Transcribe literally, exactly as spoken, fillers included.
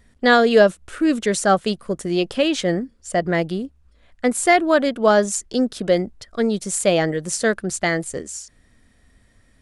"Now you have proved yourself equal to the occasion," said Maggie, "and said what it was incumbent on you to say under the circumstances."